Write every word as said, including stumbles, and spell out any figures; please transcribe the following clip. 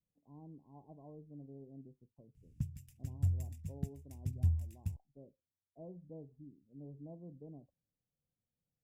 I'm, I've always been a very ambitious person, and I have a lot of goals, and I want a lot, but as does he, and there's never been a